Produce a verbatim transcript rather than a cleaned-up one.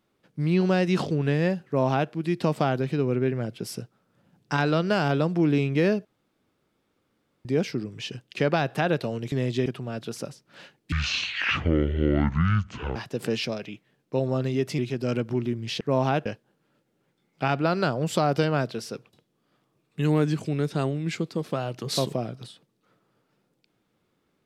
می اومدی خونه راحت بودی تا فردا که دوباره بری مدرسه. الان نه، الان بولینگ دیا شروع میشه که بدتره تا اونی که نیجر که تو مدرسه است. تحت فشاری به عنوان یه تیمی که داره بولی میشه راحته. قبلا نه، اون ساعتهای مدرسه بود. می اومدی خونه تموم میشد تا فردا تا فردا